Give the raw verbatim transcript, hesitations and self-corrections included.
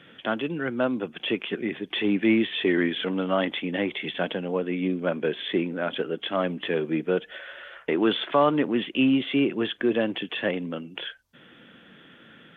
I didn't remember particularly the T V series from the nineteen eighties. I don't know whether you remember seeing that at the time, Toby, but it was fun, it was easy, it was good entertainment.